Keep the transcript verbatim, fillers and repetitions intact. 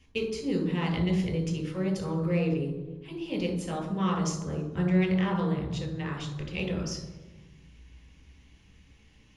It too had an affinity for its own gravy, and hid itself modestly under an avalanche of mashed potatoes.